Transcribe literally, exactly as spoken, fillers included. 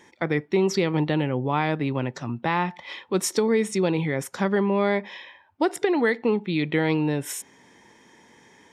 Are there things we haven't done in a while that you want to come back? What stories do you want to hear us cover more? What's been working for you during this